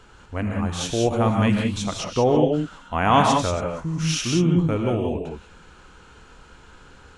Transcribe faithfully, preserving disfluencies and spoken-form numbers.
When I saw her making such dole, I asked her who slew her lord.